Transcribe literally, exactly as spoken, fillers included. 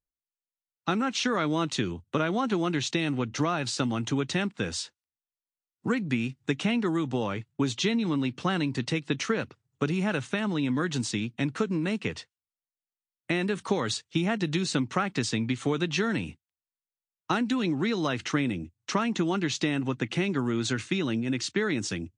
I'm not sure I want to, but I want to understand what drives someone to attempt this. Rigby, the kangaroo boy, was genuinely planning to take the trip, but he had a family emergency and couldn't make it. And of course, he had to do some practicing before the journey. I'm doing real-life training, trying to understand what the kangaroos are feeling and experiencing,